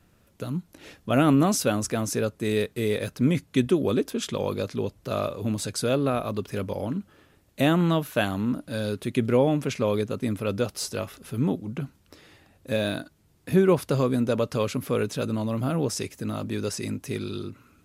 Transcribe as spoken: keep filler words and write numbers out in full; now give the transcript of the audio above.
Varannan svensk anser att det är ett mycket dåligt förslag att låta homosexuella adoptera barn. En av fem eh, tycker bra om förslaget att införa dödsstraff för mord. Eh, hur ofta hör vi en debattör som företräder någon av de här åsikterna bjudas in till